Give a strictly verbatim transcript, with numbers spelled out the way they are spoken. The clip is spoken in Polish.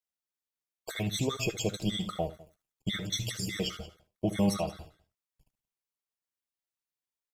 Kręciła się przed kliniką, jak dzikie zwierzę, uwiązane.